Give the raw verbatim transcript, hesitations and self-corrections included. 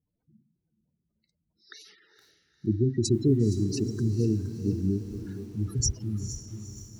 Et bien que c'était aujourd'hui, cette nouvelle de Dieu nous fascine.